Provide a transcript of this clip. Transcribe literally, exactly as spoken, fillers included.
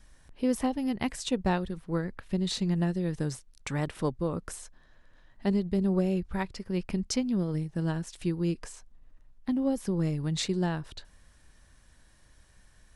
He was having an extra bout of work, finishing another of those dreadful books, and had been away practically continually the last few weeks, and was away when she left.